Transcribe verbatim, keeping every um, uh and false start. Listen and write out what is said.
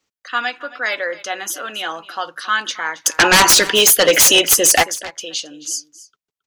Comic book writer Dennis O'Neil called "Contract" a masterpiece that exceeds his expectations.